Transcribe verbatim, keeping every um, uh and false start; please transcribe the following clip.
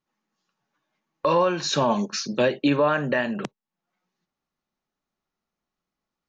All songs by Ivan Dando.